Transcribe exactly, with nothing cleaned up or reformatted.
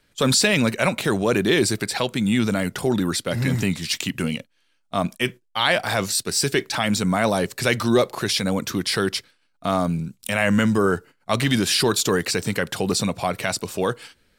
So I'm saying, like, I don't care what it is. If it's helping you, then I totally respect mm-hmm. it and think you should keep doing it. Um, it I have specific times in my life because I grew up Christian. I went to a church, um, and I remember. I'll give you this short story because I think I've told this on a podcast before.